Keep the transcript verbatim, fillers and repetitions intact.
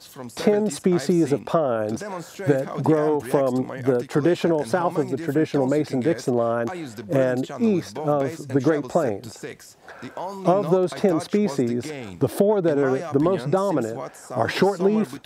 ten species of pines that grow from the traditional, south of the traditional Mason-Dixon line and east of the Great Plains. Of those ten species, the four that are the most dominant are shortleaf,